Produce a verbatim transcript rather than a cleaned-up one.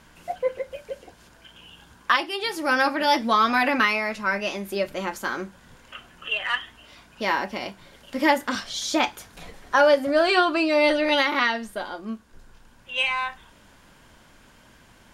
I can just run over to like Walmart or Meijer or Target and see if they have some. Yeah. Yeah, okay. Because, oh shit. I was really hoping you guys were gonna have some. Yeah.